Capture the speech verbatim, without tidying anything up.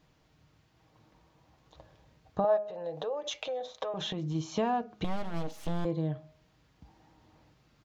папины дочки сто шестьдесят первая серия.